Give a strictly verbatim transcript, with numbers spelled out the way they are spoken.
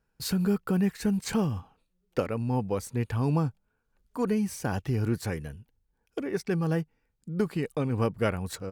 सँग कनेक्सन छ तर म बस्ने ठाउँमा कुनै साथीहरू छैनन् र यसले मलाई दुखी अनुभव गराउँछ।